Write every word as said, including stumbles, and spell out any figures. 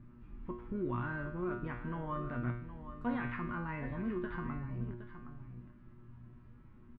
ปวดหัวแล้วก็แบบอยากนอนแต่แบบก็อยากทำอะไรแต่ก็ไม่รู้จะทำอะไร